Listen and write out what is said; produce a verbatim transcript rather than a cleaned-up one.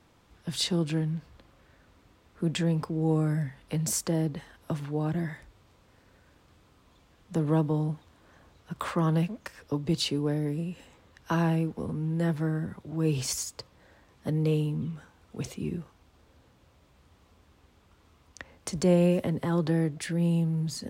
of children who drink war instead of water. The rubble, a chronic obituary. I will never waste a name with you. Today, an elder dreams